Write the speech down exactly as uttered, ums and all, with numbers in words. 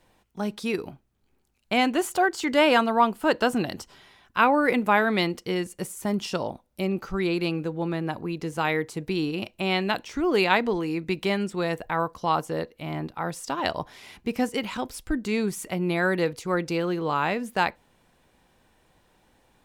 like you. And this starts your day on the wrong foot, doesn't it? Our environment is essential in creating the woman that we desire to be. And that truly, I believe, begins with our closet and our style, because it helps produce a narrative to our daily lives that